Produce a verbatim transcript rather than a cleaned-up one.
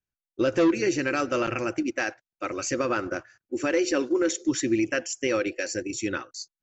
La teoria general de la relativitat, per la seva banda, ofereix algunes possibilitats teòriques addicionals.